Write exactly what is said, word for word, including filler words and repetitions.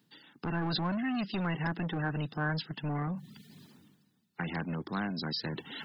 But I was wondering if you might happen to have any plans for tomorrow? I have no plans, I said,